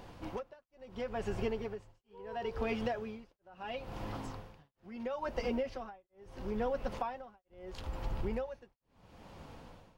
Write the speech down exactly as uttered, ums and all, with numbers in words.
What that's going to give us is going to give us T. You know that equation that we use for the height? We know what the initial height is. We know what the final height is. We know what the